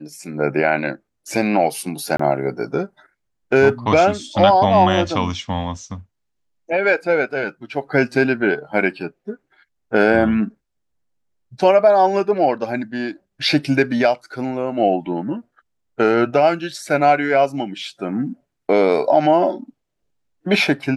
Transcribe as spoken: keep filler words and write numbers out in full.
misin dedi. Yani senin olsun bu senaryo dedi. Ee, Çok hoş, ben üstüne o an konmaya anladım. çalışmaması. Evet evet evet bu çok kaliteli bir hareketti. Ee, Evet. Sonra ben anladım orada hani bir, bir şekilde bir yatkınlığım olduğunu. Ee, daha önce hiç senaryo yazmamıştım. Ee, ama bir şekilde